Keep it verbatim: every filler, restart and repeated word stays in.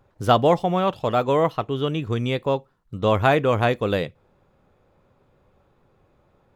যাবৰ সময়ত সদাগৰৰ সাতোজনী ঘৈণীয়েকক দঢ়াই দঢ়াই কলে